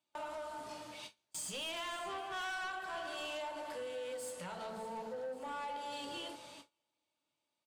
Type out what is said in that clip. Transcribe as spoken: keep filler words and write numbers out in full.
Сел на коленки, стала Богу молить.